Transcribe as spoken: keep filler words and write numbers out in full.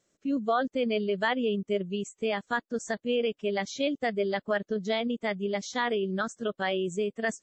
Più volte nelle varie interviste ha fatto sapere che la scelta della quartogenita di lasciare il nostro paese e trasferirsi